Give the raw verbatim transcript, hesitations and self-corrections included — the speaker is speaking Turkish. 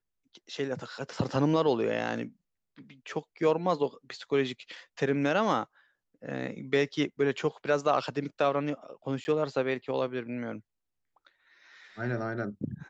şeyler tanımlar oluyor yani. Çok yormaz o psikolojik terimler ama e, belki böyle çok biraz daha akademik davranıyor konuşuyorlarsa belki olabilir, bilmiyorum. Aynen aynen.